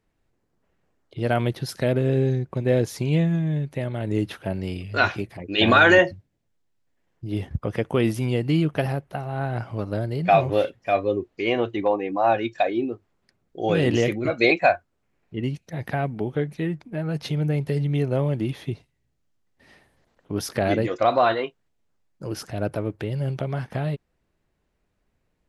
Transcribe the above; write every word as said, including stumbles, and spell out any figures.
Geralmente os caras, quando é assim, é- tem a mania de ficar ne- Ah, naquele Neymar, caicai, né? de qualquer coisinha ali, o cara já tá lá rolando. Ele não, Cava, fi. cavando pênalti igual o Neymar aí, caindo. Pô, ele Ele, é, segura bem, cara. ele acabou com aquele ela time da Inter de Milão ali, fi. Os E caras deu trabalho, hein? os cara tava penando pra marcar ele.